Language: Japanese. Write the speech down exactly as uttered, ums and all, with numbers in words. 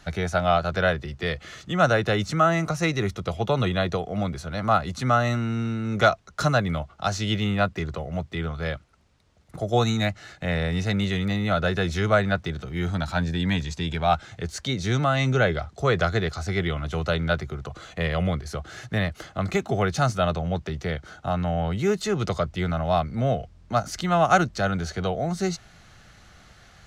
な計算が立てられていて、今だいたいいちまんえん稼いでる人ってほとんどいないと思うんですよね。まあいちまんえんがかなりの足切りになっていると思っているので、ここにね、えー、にせんにじゅうにねんにはだいたいじゅうばいになっているという風な感じでイメージしていけば、えー、月じゅうまんえんぐらいが声だけで稼げるような状態になってくると、えー、思うんですよ。でね、あの結構これチャンスだなと思っていて、あのー、YouTube とかっていうのはもう、まあ、隙間はあるっちゃあるんですけど、音声